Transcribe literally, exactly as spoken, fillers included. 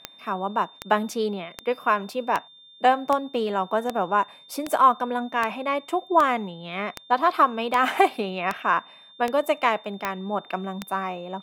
ค่ะว่าแบบบางทีเนี่ยด้วยความที่แบบเริ่มต้นปีเราก็จะแบบว่าฉันจะออกกำลังกายให้ได้ทุกวันอย่างเงี้ยแล้วถ้าทำไม่ได้ อย่างเงี้ยค่ะมันก็จะกลายเป็นการหมดกำลังใจแล้ว